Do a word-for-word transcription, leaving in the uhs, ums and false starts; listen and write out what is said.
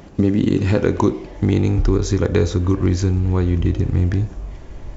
maybe it had a good meaning towards you, like there's a good reason why you did it maybe.